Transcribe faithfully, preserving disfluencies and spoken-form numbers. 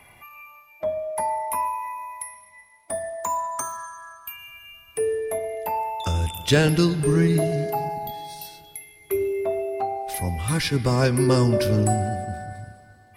A gentle breeze from Hushabye Mountain